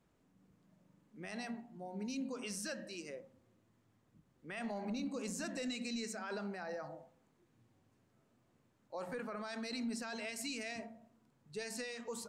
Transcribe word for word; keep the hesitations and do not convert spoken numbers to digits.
मैंने मोमिनीन को इज़्ज़त दी है, मैं मोमिनीन को इज़्ज़त देने के लिए इस आलम में आया हूँ। और फिर फरमाया मेरी मिसाल ऐसी है जैसे उस